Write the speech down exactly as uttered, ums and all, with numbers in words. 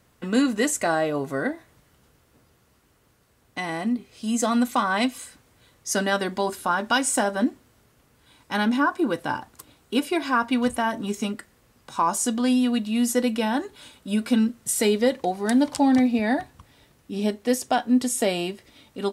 Move this guy over, and he's on the five. So now they're both five by seven, and I'm happy with that. If you're happy with that and you think possibly you would use it again, you can save it over in the corner here. You hit this button to save. It'll